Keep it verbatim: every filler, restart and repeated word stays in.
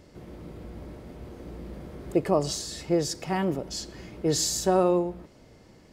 because his canvas is so